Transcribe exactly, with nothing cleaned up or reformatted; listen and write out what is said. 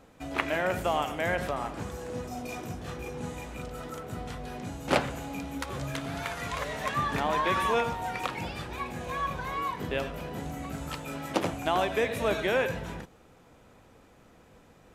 Marathon, marathon. Nollie big flip. Yep. Nollie big flip, good.